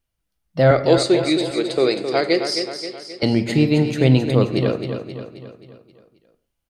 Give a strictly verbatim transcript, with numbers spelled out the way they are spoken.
They are also used for towing targets and retrieving training torpedo.